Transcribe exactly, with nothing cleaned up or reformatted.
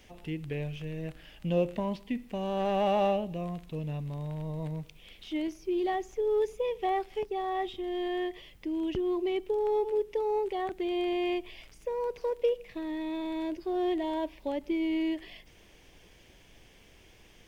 Petite bergère, ne penses-tu pas dans ton amant? Je suis là sous ces verts feuillages, toujours mes beaux moutons gardés, sans trop y craindre la froidure.